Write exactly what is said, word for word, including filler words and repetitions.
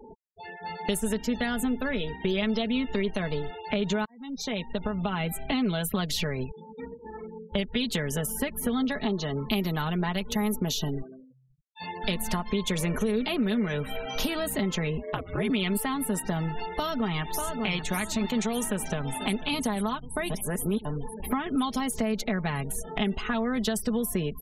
This is a two thousand three B M W three thirty, a drive-in shape that provides endless luxury. It features a six-cylinder engine and an automatic transmission. Its top features include a moonroof, keyless entry, a premium sound system, fog lamps, fog lamps. a traction control system, an anti-lock brake system, front multi-stage airbags, and power adjustable seats.